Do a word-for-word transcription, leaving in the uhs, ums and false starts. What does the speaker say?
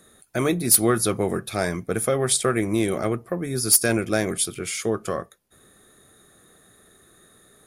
I made these words up over time, but if I were starting new, I would probably use the standard language such as short talk.